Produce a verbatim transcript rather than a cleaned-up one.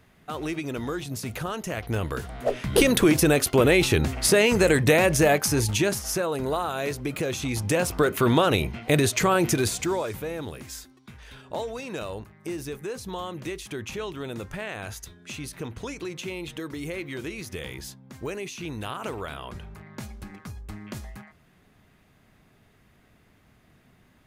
Leaving an emergency contact number. Kim tweets an explanation, saying that her dad's ex is just selling lies because she's desperate for money and is trying to destroy families. All we know is if this mom ditched her children in the past, she's completely changed her behavior these days. When is she not around?